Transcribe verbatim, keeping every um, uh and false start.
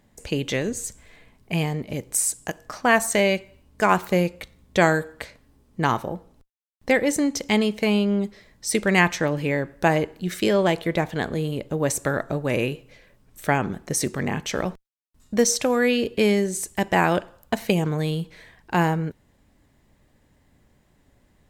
pages, and it's a classic, gothic, dark novel. There isn't anything supernatural here, but you feel like you're definitely a whisper away from the supernatural. The story is about a family. Um,